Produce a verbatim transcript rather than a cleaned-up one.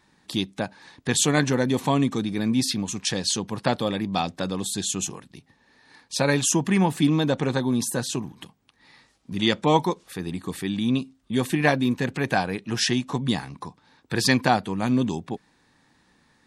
Chietta, personaggio radiofonico di grandissimo successo portato alla ribalta dallo stesso Sordi. Sarà il suo primo film da protagonista assoluto. Di lì a poco Federico Fellini gli offrirà di interpretare lo sceicco bianco, presentato l'anno dopo